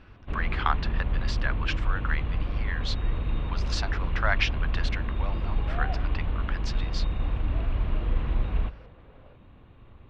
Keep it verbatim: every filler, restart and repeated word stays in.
Break Hunt had been established for a great many years, was the central attraction of a district well known for its hunting propensities.